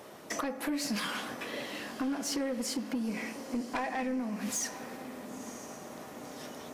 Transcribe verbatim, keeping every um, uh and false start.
It's quite personal. I'm not sure if it should be here. I, I don't know. It's